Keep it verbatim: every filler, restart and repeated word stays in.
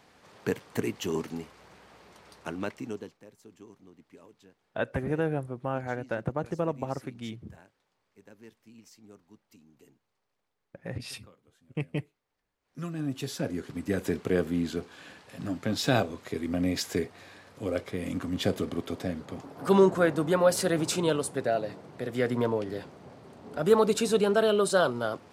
per tre giorni. Al mattino del terzo giorno di pioggia انت كده كان في دماغك حاجة تانية. decisi طب di هات لي بلد بحرف trasferirsi in الجيم. città ed avvertì il signor Guttingen. ماشي. D'accordo, signor Henry. Non è necessario che mi diate il preavviso. Eh, Non pensavo che rimaneste ora che è incominciato il brutto tempo. Comunque, dobbiamo essere vicini all'ospedale per via di mia moglie. Abbiamo deciso di andare a Losanna